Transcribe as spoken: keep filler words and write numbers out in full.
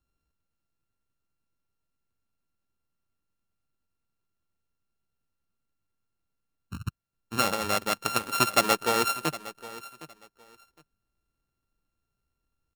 No, la verdad, sí está loco, sí está loco.